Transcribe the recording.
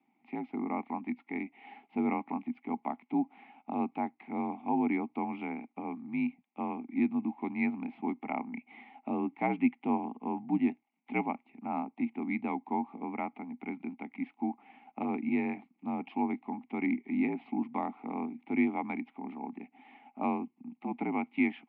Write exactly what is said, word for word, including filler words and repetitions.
Severoatlantickej, Severoatlantického paktu, tak hovorí o tom, že my jednoducho nie sme svojprávni. Každý, kto bude trvať na týchto výdavkoch vrátane prezidenta Kisku, je človekom, ktorý je v službách, ktorý je v americkom žolde. To treba tiež